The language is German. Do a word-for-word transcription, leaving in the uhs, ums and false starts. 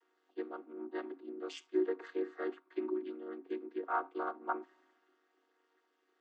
jemanden, der mit ihm das Spiel der Krefeld-Pinguine gegen die Adler Mann